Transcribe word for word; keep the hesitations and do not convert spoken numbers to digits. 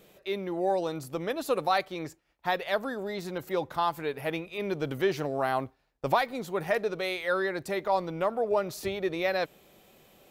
In New Orleans, the Minnesota Vikings had every reason to feel confident heading into the divisional round. The Vikings would head to the Bay Area to take on the number one seed in the N F L.